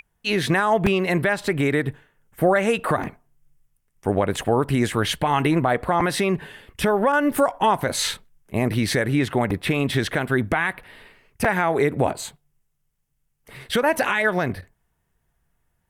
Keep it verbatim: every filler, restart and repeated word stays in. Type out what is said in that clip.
is now being investigated for a hate crime. For what it's worth, he is responding by promising to run for office. And he said he is going to change his country back to how it was. So that's Ireland.